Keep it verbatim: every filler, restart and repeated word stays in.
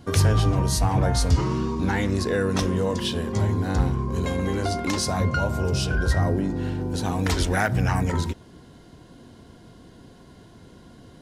Intentional to sound like some nineties era New York shit, like nah, you know what I mean? This is East Side Buffalo shit. This how we, this how niggas rapping, how niggas get